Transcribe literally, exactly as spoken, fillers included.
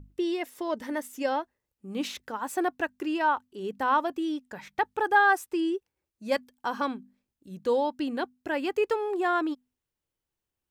P F O धनस्य निष्कासनप्रक्रिया एतावती कष्टप्रदा अस्ति यत् अहम् इतोपि न प्रयतितुं यामि।